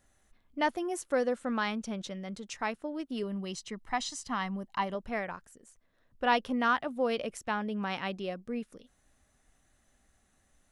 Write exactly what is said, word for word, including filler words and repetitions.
Nothing is further from my intention than to trifle with you and waste your precious time with idle paradoxes, but I cannot avoid expounding my idea briefly.